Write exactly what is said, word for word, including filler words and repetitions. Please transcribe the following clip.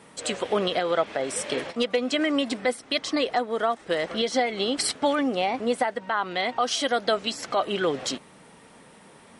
w Unii Europejskiej. Nie będziemy mieć bezpiecznej Europy, jeżeli wspólnie nie zadbamy o środowisko i ludzi.